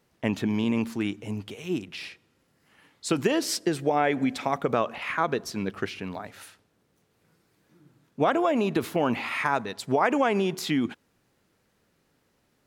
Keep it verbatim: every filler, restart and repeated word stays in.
and to meaningfully engage. So this is why we talk about habits in the Christian life. Why do I need to form habits? Why do I need to